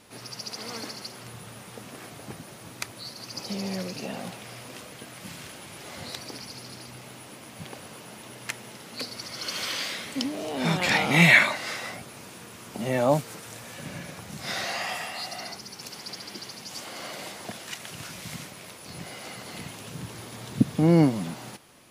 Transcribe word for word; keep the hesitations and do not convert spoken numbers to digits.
There we go. Yeah. Okay, now, now, hmm.